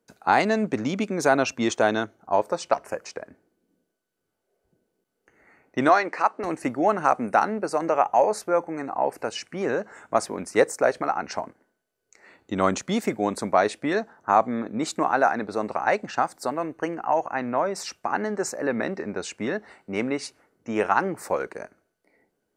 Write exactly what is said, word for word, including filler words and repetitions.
einen beliebigen seiner Spielsteine auf das Startfeld stellen. Die neuen Karten und Figuren haben dann besondere Auswirkungen auf das Spiel, was wir uns jetzt gleich mal anschauen. Die neuen Spielfiguren zum Beispiel haben nicht nur alle eine besondere Eigenschaft, sondern bringen auch ein neues spannendes Element in das Spiel, nämlich die Rangfolge.